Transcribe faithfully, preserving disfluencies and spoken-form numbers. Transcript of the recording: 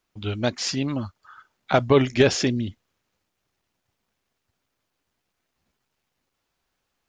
de Maxime Abolgassemi.